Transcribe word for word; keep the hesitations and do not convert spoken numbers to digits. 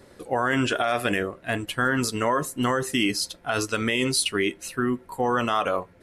Orange Avenue and turns north-northeast as the main street through Coronado.